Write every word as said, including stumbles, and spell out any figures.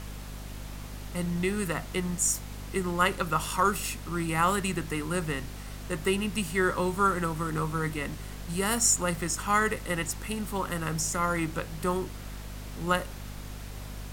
and knew that in in light of the harsh reality that they live in, that they need to hear over and over and over again, yes, life is hard and it's painful and I'm sorry, but don't let